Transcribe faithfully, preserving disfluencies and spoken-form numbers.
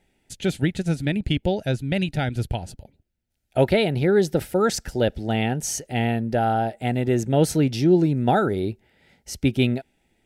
just reaches as many people as many times as possible. Okay, and here is the first clip, Lance, and uh, and it is mostly Julie Murray speaking